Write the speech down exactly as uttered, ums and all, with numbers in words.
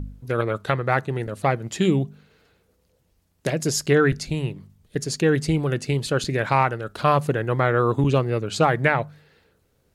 they're they're coming back. I mean, they're five and two. That's a scary team. It's a scary team when a team starts to get hot and they're confident no matter who's on the other side. Now,